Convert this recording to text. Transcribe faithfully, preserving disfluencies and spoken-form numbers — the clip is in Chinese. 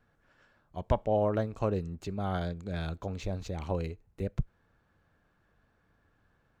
哦，北部咱可能即马呃工商社会伫